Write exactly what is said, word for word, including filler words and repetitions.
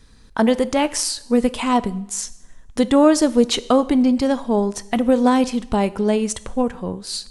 Under the decks were the cabins, the doors of which opened into the hold and were lighted by glazed portholes.